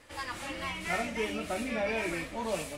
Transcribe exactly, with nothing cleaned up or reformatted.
current தண்ணி நிறைய இருக்கு போடுவாங்க